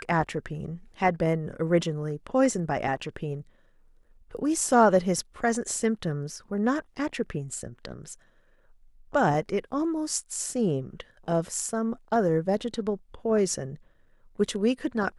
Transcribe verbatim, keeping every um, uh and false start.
atropine, had been originally poisoned by atropine, but we saw that his present symptoms were not atropine symptoms, but it almost seemed of some other vegetable poison which we could not